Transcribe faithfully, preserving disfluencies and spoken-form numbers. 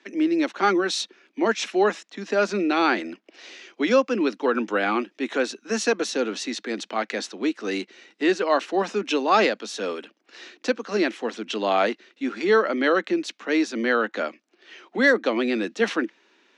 Meeting of Congress, March fourth, two thousand nine. We open with Gordon Brown because this episode of C-SPAN's podcast, The Weekly, is our fourth of July episode. Typically on fourth of July, you hear Americans praise America. We're going in a different